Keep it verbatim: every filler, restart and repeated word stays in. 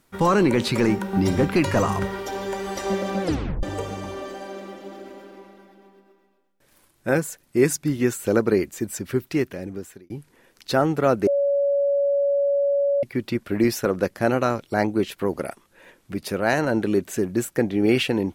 வார நிகழ்ச்சிகளை நீங்கள் கேட்கலாம். As S B S celebrates its fiftieth anniversary, Chandra Dev, executive producer of the Kannada language program, which ran until its discontinuation in